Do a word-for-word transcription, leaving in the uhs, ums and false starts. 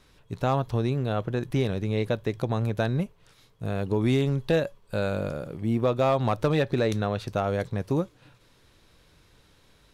ඉතාමත් හොඳින් අපිට තියෙනවා. ඉතින් ඒකත් එක්ක මම හිතන්නේ ගොවියෙන්ට වී වගාව මතම යැපිලා ඉන්න අවශ්‍යතාවයක් නැතුව